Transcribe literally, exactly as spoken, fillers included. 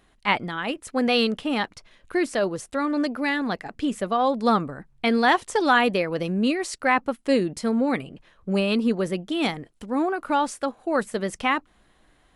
At night, when they encamped, Crusoe was thrown on the ground like a piece of old lumber and left to lie there with a mere scrap of food till morning, when he was again thrown across the horse of his captor.